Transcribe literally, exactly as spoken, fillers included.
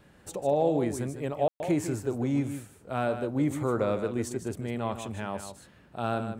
Always, in, in all cases that we've, uh, that we've heard of, at least at this main auction house, um,